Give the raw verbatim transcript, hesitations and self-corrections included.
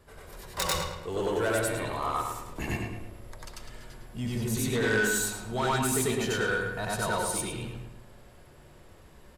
the little dress panel off, you can see there's one signature S L C.